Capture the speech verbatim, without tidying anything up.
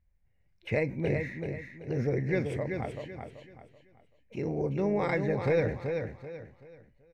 çekmiş, kızılcık sopası, ki vurdum ağaca tır,